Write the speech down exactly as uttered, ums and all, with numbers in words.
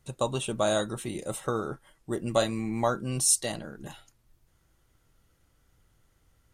to publish a biography of her written by Martin Stannard.